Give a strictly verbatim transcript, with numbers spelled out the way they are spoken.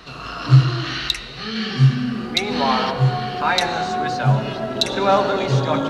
Meanwhile, high in the Swiss Alps, two elderly Scotchmen